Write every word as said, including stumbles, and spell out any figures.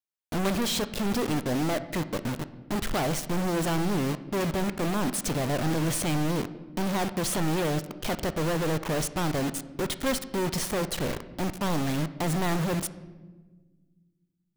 and when his ship came to England met frequently, and twice, when he was on leave, they had been for months together under the same roof, and had for some years kept up a regular correspondence, which first grew to slow trade, and finally, as manhood